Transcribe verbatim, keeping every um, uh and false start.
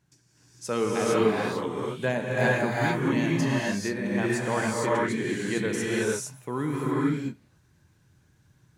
So, so that, that we went and didn't have starting pitchers to get us this through